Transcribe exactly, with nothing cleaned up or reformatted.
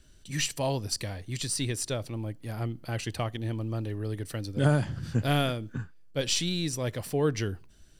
you should follow this guy. You should see his stuff. And I'm like, yeah, I'm actually talking to him on Monday. Really good friends with him. um, but she's like a forger.